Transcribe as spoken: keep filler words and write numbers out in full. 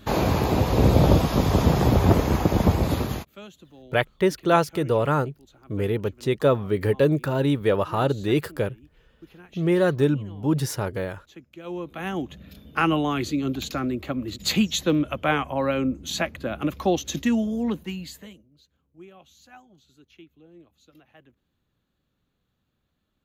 Practice class के दौरान मेरे बच्चे का विघटनकारी व्यवहार देखकर मेरा दिल बुझ सा गया।